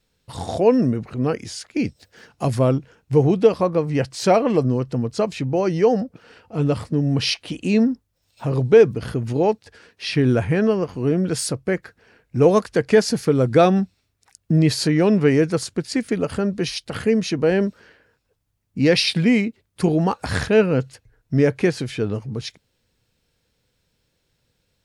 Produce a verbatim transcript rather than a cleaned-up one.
נכון מבחינה עסקית, אבל, והוא דרך אגב יצר לנו את המצב שבו היום אנחנו משקיעים הרבה בחברות שלהן אנחנו יכולים לספק לא רק את הכסף, אלא גם ניסיון וידע ספציפי, לכן בשטחים שבהם יש לי תרומה אחרת מהכסף שאנחנו משקיעים.